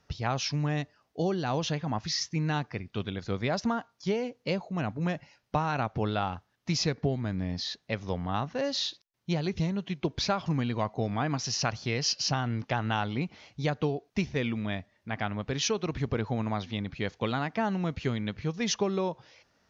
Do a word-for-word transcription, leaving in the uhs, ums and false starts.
πιάσουμε όλα όσα είχαμε αφήσει στην άκρη το τελευταίο διάστημα και έχουμε να πούμε πάρα πολλά τις επόμενες εβδομάδες. Η αλήθεια είναι ότι το ψάχνουμε λίγο ακόμα, είμαστε στις αρχές σαν κανάλι για το τι θέλουμε να κάνουμε περισσότερο, ποιο περιεχόμενο μας βγαίνει πιο εύκολα να κάνουμε, ποιο είναι πιο δύσκολο.